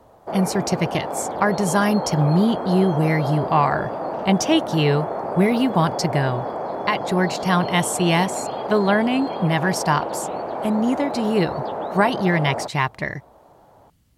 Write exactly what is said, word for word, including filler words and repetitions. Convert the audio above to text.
and certificates are designed to meet you where you are and take you where you want to go. At Georgetown S C S, the learning never stops, and neither do you. Write your next chapter.